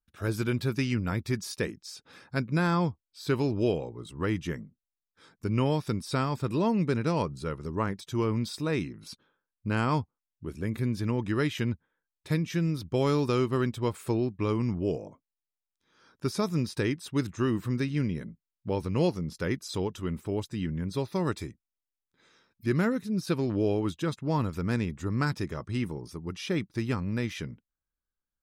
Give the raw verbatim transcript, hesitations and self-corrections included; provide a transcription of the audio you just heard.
President of the United States, and now civil war was raging. The North and South had long been at odds over the right to own slaves. Now, with Lincoln's inauguration, tensions boiled over into a full-blown war. The Southern states withdrew from the Union, while the Northern states sought to enforce the Union's authority. The American Civil War was just one of the many dramatic upheavals that would shape the young nation.